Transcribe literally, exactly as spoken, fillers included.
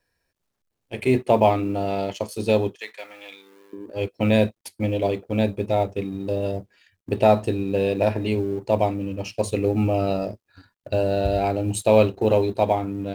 أكيد طبعًا آه، شخص زي أبو تريكة من الأيقونات من الأيقونات بتاعة ال بتاعة ال الأهلي، وطبعًا من الأشخاص اللي هم آه، على المستوى الكروي طبعًا